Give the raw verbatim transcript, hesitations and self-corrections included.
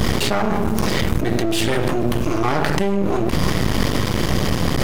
mit dem Schwerpunkt Marketing und